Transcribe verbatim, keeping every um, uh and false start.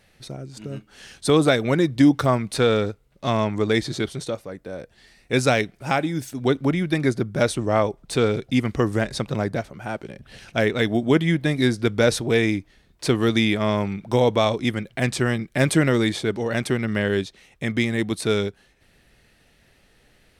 sides and stuff. Mm-hmm. So it's like when it do come to um, relationships and stuff like that, it's like, how do you th- what what do you think is the best route to even prevent something like that from happening? Like like what do you think is the best way to really um, go about even entering entering a relationship or entering a marriage and being able to